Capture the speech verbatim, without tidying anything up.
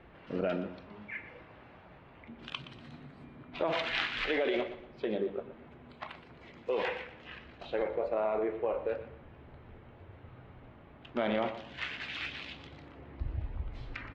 Beneran. Oh, ini carino, segnalita. Oh, c'è qualcosa di forte? Vieni, va.